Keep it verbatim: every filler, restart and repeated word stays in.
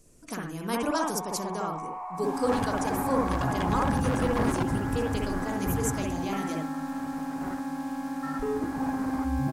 Cane, mai provato Special Dog? Bocconi cotti al forno, pater morbidi e cremosi, crocchette con carne fresca italiana di